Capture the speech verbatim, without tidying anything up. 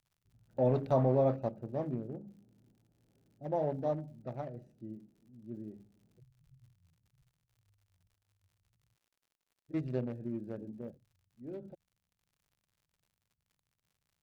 Onu tam olarak hatırlamıyorum. Ama ondan daha eski gibi. Dicle Nehri üzerinde. Yok,